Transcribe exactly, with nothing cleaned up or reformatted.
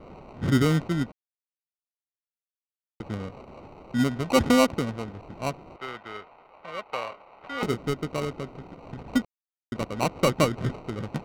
知らんすぎて、僕は小学生の頃です。あって、で、やっぱ、そうで設定された方、なったかいですけど、